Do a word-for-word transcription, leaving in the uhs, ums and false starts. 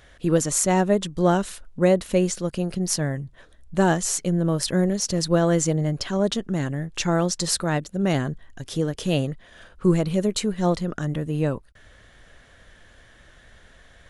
He was a savage, bluff, red-faced-looking concern. Thus, in the most earnest as well as in an intelligent manner, Charles described the man, Aquila Cain, who had hitherto held him under the yoke.